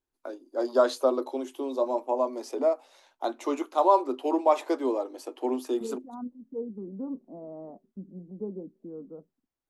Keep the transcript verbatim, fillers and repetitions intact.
Yani yaşlarla konuştuğun zaman falan mesela hani çocuk tamam da torun başka diyorlar mesela. Torun sevgisi. Ben bir şey duydum. Ee, dizide geçiyordu.